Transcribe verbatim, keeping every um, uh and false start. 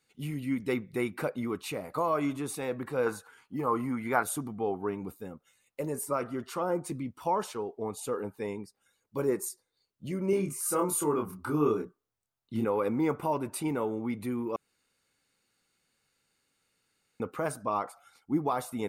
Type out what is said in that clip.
you you they they cut you a check. Oh, you just saying because you know you you got a Super Bowl ring with them, and it's like you're trying to be partial on certain things, but it's you need some sort of good, you know. And me and Paul Dottino, when we do uh, the press box, we watch the